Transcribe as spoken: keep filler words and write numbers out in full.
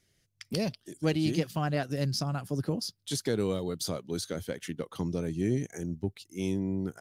Yeah. Where do you, you get find out and sign up for the course? Just go to our website, blue sky factory dot com dot a u, and book in